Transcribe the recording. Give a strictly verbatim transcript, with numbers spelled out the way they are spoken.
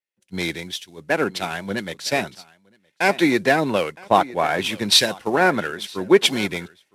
meetings to a better time when it makes sense. After you download Clockwise, you can set parameters for which meetings